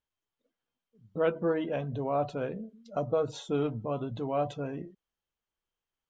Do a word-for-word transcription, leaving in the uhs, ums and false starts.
Bradbury and Duarte are both served by the Duarte